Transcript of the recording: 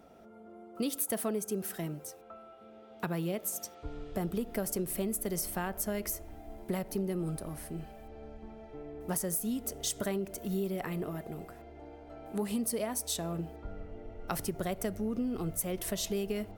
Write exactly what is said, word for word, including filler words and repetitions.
Nichts davon ist ihm fremd. Aber jetzt, beim Blick aus dem Fenster des Fahrzeugs, bleibt ihm der Mund offen. Was er sieht, sprengt jede Einordnung. Wohin zuerst schauen? Auf die Bretterbuden und Zeltverschläge